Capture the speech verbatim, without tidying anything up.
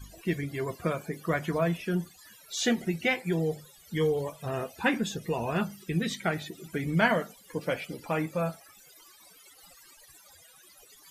giving you a perfect graduation. Simply get your your uh, paper supplier. In this case it would be Marrott Professional Paper.